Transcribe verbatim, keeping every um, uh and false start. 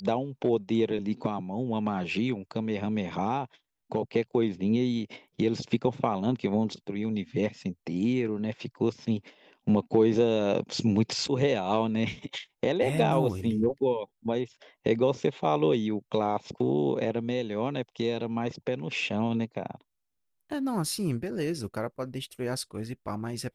dar um poder ali com a mão, uma magia, um Kamehameha, qualquer coisinha, e, e eles ficam falando que vão destruir o universo inteiro, né? Ficou assim, uma coisa muito surreal, né? É É, legal, não, assim, ele. eu gosto, mas é igual você falou aí, o clássico era melhor, né? Porque era mais pé no chão, né, cara? É, não, assim, beleza, o cara pode destruir as coisas e pá, mas é